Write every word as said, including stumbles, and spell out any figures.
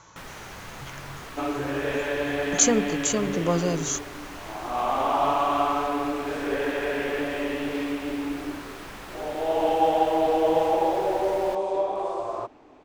чем ты чем ты базаришь?